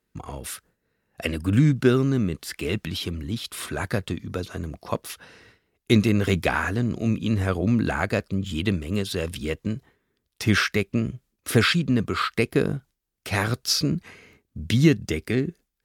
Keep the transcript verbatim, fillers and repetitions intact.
auf. Eine Glühbirne mit gelblichem Licht flackerte über seinem Kopf. In den Regalen um ihn herum lagerten jede Menge Servietten, Tischdecken, verschiedene Bestecke, Kerzen, Bierdeckel,